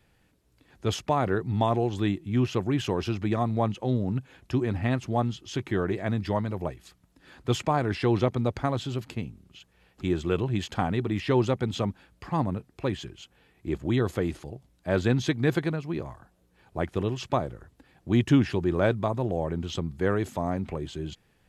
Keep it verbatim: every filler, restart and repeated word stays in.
The Spider models the use of resources beyond one's own to enhance one's security and enjoyment of life. The Spider shows up in the palaces of kings. He is little, he's tiny, but he shows up in some prominent places. If we are faithful, as insignificant as we are, like the little spider, we too shall be led by the Lord into some very fine places.